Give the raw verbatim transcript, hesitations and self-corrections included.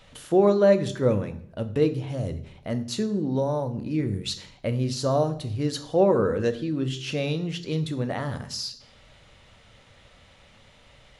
four legs growing, a big head, and two long ears, and he saw to his horror that he was changed into an ass.